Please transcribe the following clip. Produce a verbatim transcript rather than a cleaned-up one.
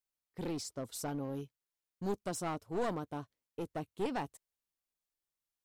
Kristoff sanoi, mutta saat huomata, että kevät